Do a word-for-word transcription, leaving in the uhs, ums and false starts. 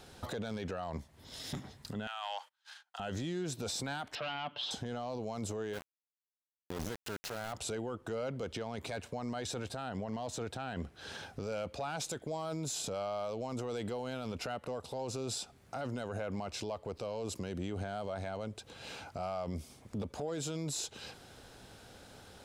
and then they drown. Now, I've used the snap traps, you know, the ones where you, the Victor traps, they work good, but you only catch one mice at a time, one mouse at a time. The plastic ones, uh, the ones where they go in and the trap door closes, I've never had much luck with those. Maybe you have, I haven't. Um, the poisons,